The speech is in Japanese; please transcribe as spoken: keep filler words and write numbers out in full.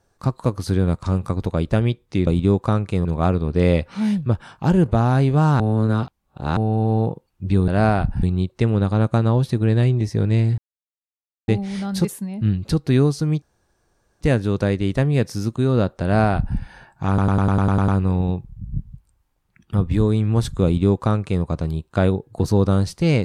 カクカクするような感覚とか痛みっていう医療関係のがあるので、はい、まあ、ある場合は、もうな、もう、病院から病院に行ってもなかなか治してくれないんですよね。で、そうなんですね。ちょ、うん、ちょっと様子見た状態で痛みが続くようだったら、あ, あの、病院もしくは医療関係の方に一回ご相談して、